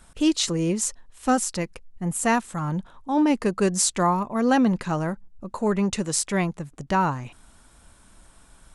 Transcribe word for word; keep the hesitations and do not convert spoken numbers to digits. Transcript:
Peach leaves, fustic, and saffron all make a good straw or lemon color according to the strength of the dye.